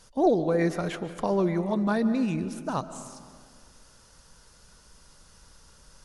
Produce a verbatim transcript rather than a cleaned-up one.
Always I shall follow you on my knees thus.